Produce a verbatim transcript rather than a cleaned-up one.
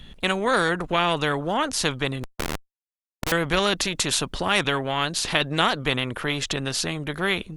In a word, while their wants have been increased, their ability to supply their wants had not been increased in the same degree.